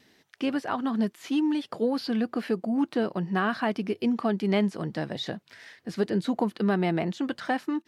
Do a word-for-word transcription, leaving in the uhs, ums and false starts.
gäbe es auch noch eine ziemlich große Lücke für gute und nachhaltige Inkontinenzunterwäsche. Das wird in Zukunft immer mehr Menschen betreffen